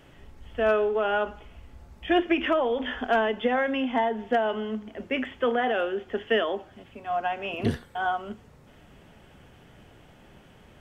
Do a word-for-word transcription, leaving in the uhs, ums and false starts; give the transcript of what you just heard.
So, uh, truth be told, uh, Jeremy has um, big stilettos to fill, if you know what I mean. um,